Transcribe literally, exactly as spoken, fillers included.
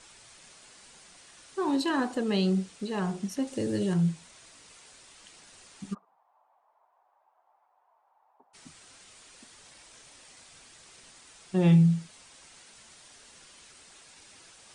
Não, já também. Já, com certeza já. É.